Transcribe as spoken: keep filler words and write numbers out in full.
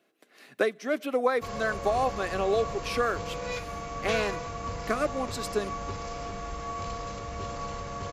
They've drifted away from their involvement in a local church. And God wants us to